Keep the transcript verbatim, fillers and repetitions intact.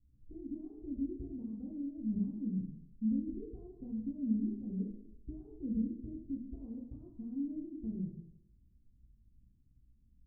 કે જ્યાં સુધી તે બાબરને હરાવીને દિલ્હી પર કબજો નહીં કરે ત્યાં સુધી તે ચિત્તૌડ પાછા નહીં ફરે.